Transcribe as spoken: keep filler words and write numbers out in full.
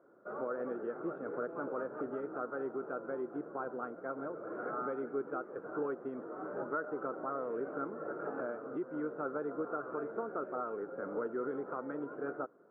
For energy efficient, for example, F P G As are very good at very deep pipeline kernels, very good at exploiting vertical parallelism. Uh, G P Us are very good at horizontal parallelism, where you really have many threads that